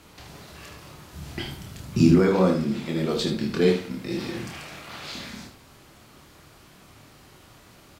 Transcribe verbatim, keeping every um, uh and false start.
Y luego en, en el ochenta y tres, eh,